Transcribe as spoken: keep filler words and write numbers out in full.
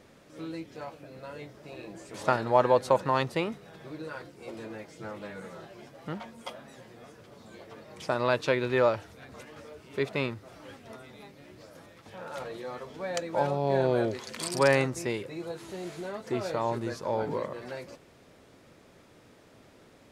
Split of nineteen. Fine, what about soft nineteen? Good luck in the next round anyway. Hmm? Fine, let's check the dealer. fifteen. Ah, you're very welcome. Oh, twenty. This round is over.